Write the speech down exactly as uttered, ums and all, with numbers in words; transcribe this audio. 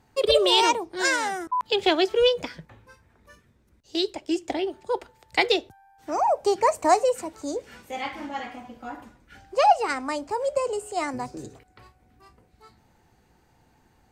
Primeiro. Ah, eu já vou experimentar. Eita, que estranho. Opa, cadê? Hum, que gostoso isso aqui. Será que a Amora quer que corte? Já, já, mãe. Tô me deliciando aqui.